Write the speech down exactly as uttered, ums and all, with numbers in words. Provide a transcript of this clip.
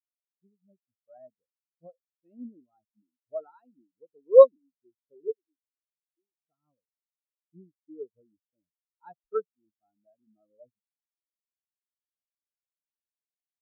Jesus makes it fragile. What family life needs, what I need, what the world needs is solidity. Be solid. Be sure of where you stand. I personally find that in my relationship.